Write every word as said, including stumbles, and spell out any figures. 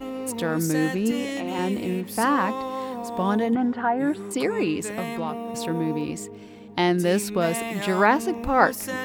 movie, and in fact, spawned an entire series of blockbuster movies. And this was Jurassic Park,